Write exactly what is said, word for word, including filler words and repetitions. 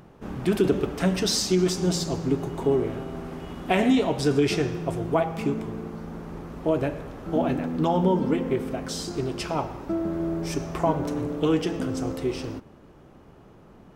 Due to the potential seriousness of leukochoria, any observation of a white pupil or, that, or an abnormal red reflex in a child should prompt an urgent consultation.